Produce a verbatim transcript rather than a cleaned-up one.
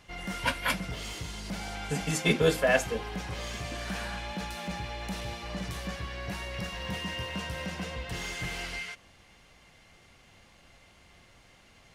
See who's faster.